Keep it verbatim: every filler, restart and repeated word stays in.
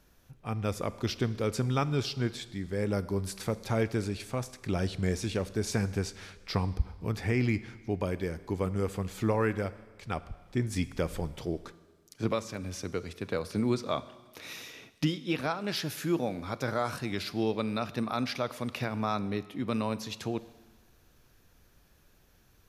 Anders abgestimmt als im Landesschnitt, die Wählergunst verteilte sich fast gleichmäßig auf DeSantis, Trump und Haley, wobei der Gouverneur von Florida knapp den Sieg davontrug. Sebastian Hesse berichtete aus den U S A. Die iranische Führung hatte Rache geschworen nach dem Anschlag von Kerman mit über neunzig Toten.